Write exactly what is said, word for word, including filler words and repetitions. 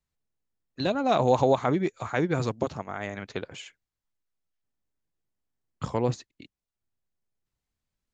لا لا لا، هو هو حبيبي حبيبي هظبطها معاه يعني، ما تقلقش. خلاص.